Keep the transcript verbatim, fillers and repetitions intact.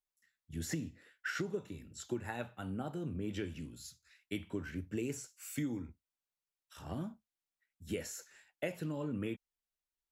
You see, sugar canes could have another major use. It could replace fuel. Huh? Yes, ethanol made